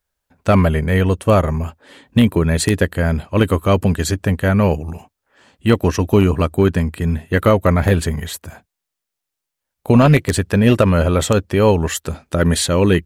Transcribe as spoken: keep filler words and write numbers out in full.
Tammelin ei ollut varma, niin kuin ei siitäkään, oliko kaupunki sittenkään Oulu. Joku sukujuhla kuitenkin ja kaukana Helsingistä. Kun Annikki sitten iltamyöhällä soitti Oulusta, tai missä oli,